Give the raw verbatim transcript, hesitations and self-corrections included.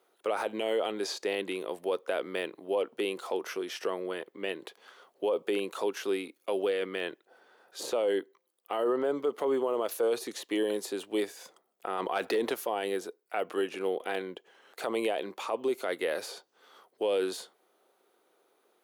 but I had no understanding of what that meant, what being culturally strong meant, what being culturally aware meant. So I remember probably one of my first experiences with um, identifying as Aboriginal and coming out in public, I guess, was